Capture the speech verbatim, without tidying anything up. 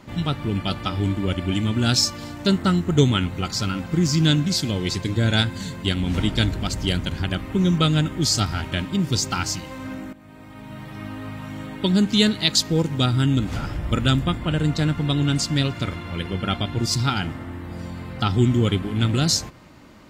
empat puluh empat tahun dua ribu lima belas tentang pedoman pelaksanaan perizinan di Sulawesi Tenggara yang memberikan kepastian terhadap pengembangan usaha dan investasi. Penghentian ekspor bahan mentah berdampak pada rencana pembangunan smelter oleh beberapa perusahaan. Tahun dua ribu enam belas,